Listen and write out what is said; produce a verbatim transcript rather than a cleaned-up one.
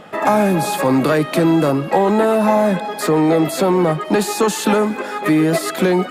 Eins von drei Kindern ohne Heizung im Zimmer. Nicht so schlimm, wie es klingt.